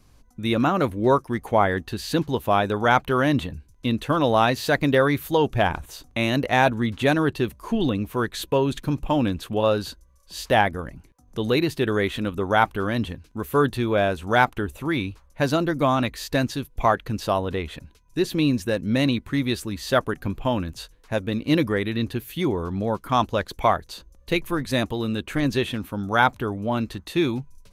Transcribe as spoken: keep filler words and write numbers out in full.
The amount of work required to simplify the Raptor engine, internalize secondary flow paths, and add regenerative cooling for exposed components was staggering. The latest iteration of the Raptor engine, referred to as Raptor three, has undergone extensive part consolidation. This means that many previously separate components have been integrated into fewer, more complex parts. Take, for example, in the transition from Raptor one to two,